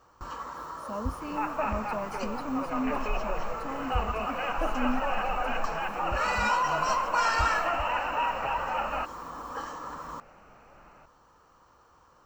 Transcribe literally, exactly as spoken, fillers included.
首先，我在此衷心祝賀莊子及新拍職位與當選。